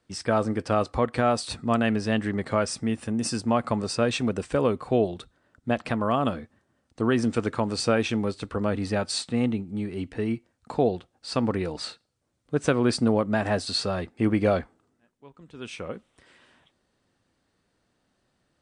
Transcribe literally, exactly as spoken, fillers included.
Scars and Guitars podcast. My name is Andrew Mackay-Smith, and this is my conversation with a fellow called Matt Camerano. The reason for the conversation was to promote his outstanding new E P called Somebody Else. Let's have a listen to what Matt has to say. Here we go. Welcome to the show.